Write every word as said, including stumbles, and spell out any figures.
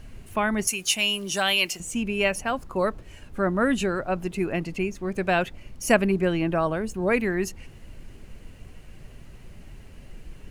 Pharmacy chain giant C V S Health Corp for a merger of the two entities worth about seventy billion dollars. Reuters